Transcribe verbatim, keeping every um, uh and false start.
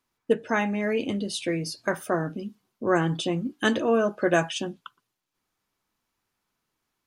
The primary industries are farming, ranching and oil production.